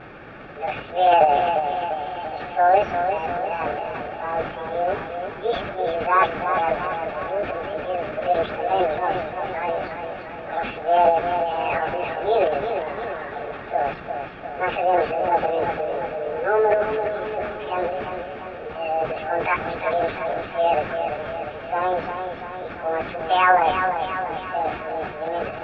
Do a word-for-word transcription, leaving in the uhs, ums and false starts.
Contactos